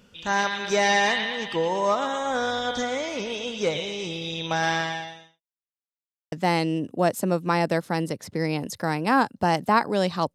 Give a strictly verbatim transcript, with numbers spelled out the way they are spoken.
tham gian của thế vậy mà. Than what some of my other friends experienced growing up, but that really helped